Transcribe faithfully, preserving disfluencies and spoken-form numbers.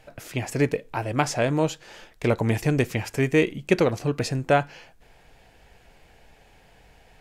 finasteride. Además sabemos que la combinación de finasteride y ketoconazol presenta